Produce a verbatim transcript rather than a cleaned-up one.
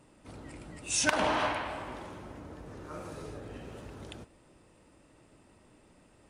是。